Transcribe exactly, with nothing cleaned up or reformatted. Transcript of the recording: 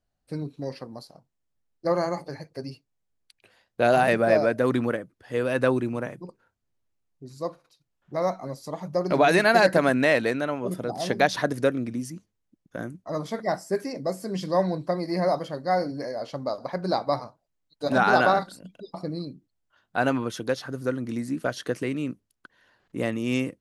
ألفين واتناشر مثلا، الدوري هيروح في الحته دي. لا لا، عارف هيبقى هيبقى انت. دوري مرعب، هيبقى دوري مرعب. بالظبط. لا لا، انا الصراحه الدوري الانجليزي وبعدين انا كده كده اتمناه، لان انا ما بطولة العالم. بشجعش حد في الدوري الانجليزي. فاهم؟ انا بشجع السيتي بس مش اللي هو منتمي ليها، لا بشجعها ل- عشان ب- بحب لعبها. كنت بحب لا لعبها انا في سبع سنين. انا ما بشجعش حد في الدوري الانجليزي، فعشان كده تلاقيني يعني ايه